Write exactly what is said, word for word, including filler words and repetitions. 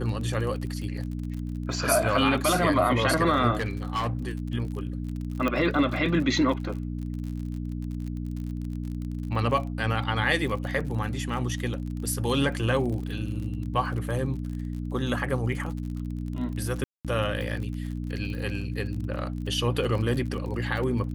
ما اقضيش عليه وقت كتير يعني. بس خلي بالك انا بقى مش عارف انا ممكن اقعد اليوم كله. انا بحب انا بحب البيسين اكتر. ما انا بقى انا انا عادي بقى بحبه ما عنديش معاه مشكله، بس بقول لك لو البحر فاهم كل حاجه مريحه بالذات انت يعني ال ال ال الشواطئ الرمليه دي بتبقى مريحه قوي، ما